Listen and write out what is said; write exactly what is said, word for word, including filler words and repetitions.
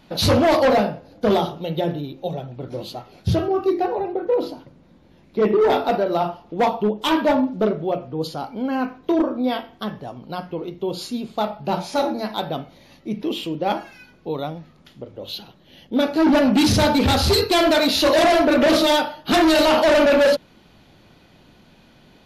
Semua orang telah menjadi orang berdosa. Semua kita orang berdosa. Kedua adalah waktu Adam berbuat dosa, naturnya Adam, natur itu sifat dasarnya Adam, itu sudah orang berdosa. Maka yang bisa dihasilkan dari seorang berdosa hanyalah orang berdosa.